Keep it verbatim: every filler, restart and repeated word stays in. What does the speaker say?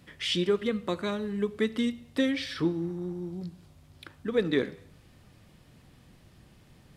J'irai bien paga le petit chou. Le vendeur.